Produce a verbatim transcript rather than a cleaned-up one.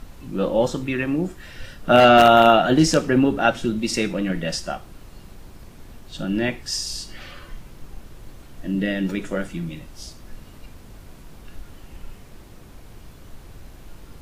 will also be removed. Uh, a list of removed apps will be saved on your desktop. So next, and then wait for a few minutes.